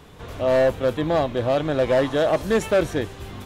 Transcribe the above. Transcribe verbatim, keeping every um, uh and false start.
प्रतिमा बिहार में लगाई जाए अपने स्तर से,